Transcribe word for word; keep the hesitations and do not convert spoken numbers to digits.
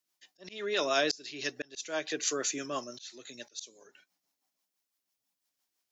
Then he realized that he had been distracted for a few moments looking at the sword.